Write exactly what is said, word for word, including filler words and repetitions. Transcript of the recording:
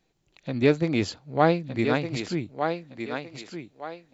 And the other thing is why deny history? Why deny history? Why